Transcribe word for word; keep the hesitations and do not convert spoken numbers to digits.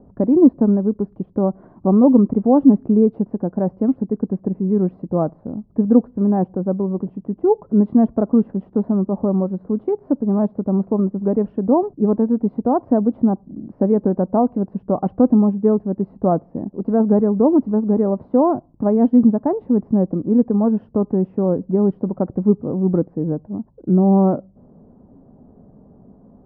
с Кариной в том на выпуске, что во многом тревожность лечится как раз тем, что ты катастрофизируешь ситуацию. Ты вдруг вспоминаешь, что забыл выключить утюг, начинаешь прокручивать, что самое плохое может случиться, понимаешь, что там условно это сгоревший дом, и вот от этой ситуации обычно советуют отталкиваться, что а что ты можешь делать в этой ситуации? У тебя сгорел дом, у тебя сгорело все, твоя жизнь заканчивается на этом, или ты можешь что-то еще сделать, чтобы как-то выбраться из этого? Но